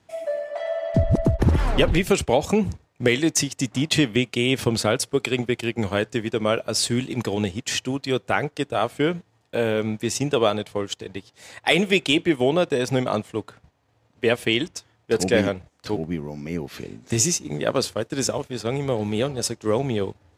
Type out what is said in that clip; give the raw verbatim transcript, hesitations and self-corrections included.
Ja, wie versprochen, meldet sich die D J W G vom Salzburgring. Wir kriegen heute wieder mal Asyl im Krone-Hit-Studio. Danke dafür. Ähm, wir sind aber auch nicht vollständig. Ein W G-Bewohner, der ist nur im Anflug. Wer fehlt? Wird's gleich hören. Tobi Romeo fehlt. Das ist irgendwie, aber was fällt dir das auf? Wir sagen immer Romeo und er sagt Romeo.